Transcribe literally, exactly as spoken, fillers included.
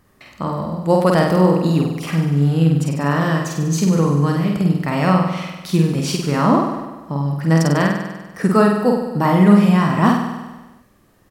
어, 무엇보다도 이 욕향님 제가 진심으로 응원할 테니까요. 기운 내시고요. 어, 그나저나 그걸 꼭 말로 해야 알아?